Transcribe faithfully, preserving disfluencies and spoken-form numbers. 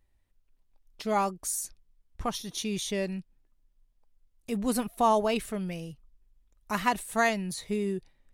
drugs, prostitution. It wasn't far away from me. I had friends who